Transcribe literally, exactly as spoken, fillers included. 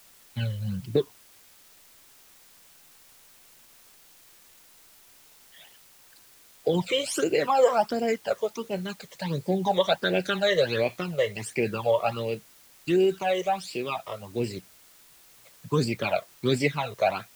うんうん。どオフィスでまだ働いたことがなくて、多分今後も働かないのでわかんないんですけれども、あの、渋滞ラッシュは、あの、ごじごじから、よじはんから